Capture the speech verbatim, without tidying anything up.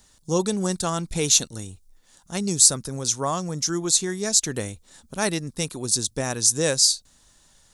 Logan went on patiently. "I knew something was wrong when Drew was here yesterday, but I didn't think it was as bad as this."